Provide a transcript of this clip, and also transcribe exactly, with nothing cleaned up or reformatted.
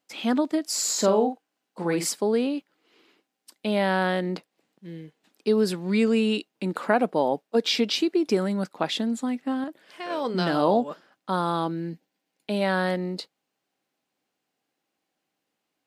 handled it so gracefully, and mm. it was really incredible. But should she be dealing with questions like that? Hell no. No. Um, and